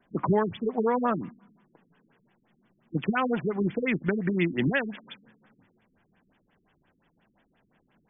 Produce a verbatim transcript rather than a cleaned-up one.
the course that we're on. The challenge that we face may be immense,